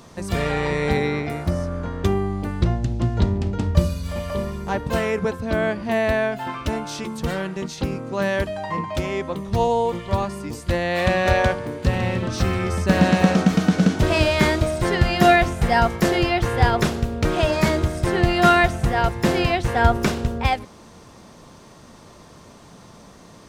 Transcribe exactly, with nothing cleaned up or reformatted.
space. I played with her hair, then she turned and she glared and gave a cold, frosty stare. Then she said, hands to yourself, to yourself, hands to yourself, to yourself.